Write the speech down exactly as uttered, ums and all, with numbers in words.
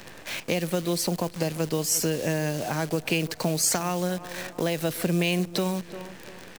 Erva doce, um copo de erva doce, uh, água quente com sal, leva fermento,